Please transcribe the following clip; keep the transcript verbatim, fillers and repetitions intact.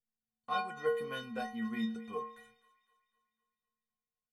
I would recommend that you read the book.